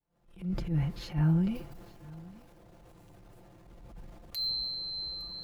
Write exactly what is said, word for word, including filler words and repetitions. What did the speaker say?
into it, shall we?